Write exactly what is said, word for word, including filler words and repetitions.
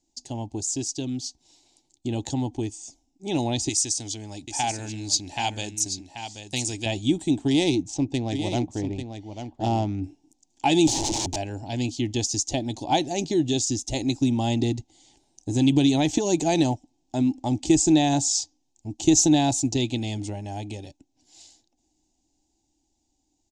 come up with systems, you know, come up with, you know, when I say systems, I mean like patterns, like and, patterns habits and habits, things like that. You can create something like create what I'm creating. Something like what I'm creating. Um, I think you're better. I think you're just as technical. I think you're just as technically minded as anybody. And I feel like I know. I'm I'm kissing ass. I'm kissing ass and taking names right now. I get it.